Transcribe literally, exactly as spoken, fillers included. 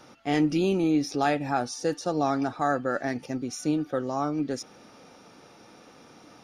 Andeni's lighthouse sits along the harbour and can be seen for long distances.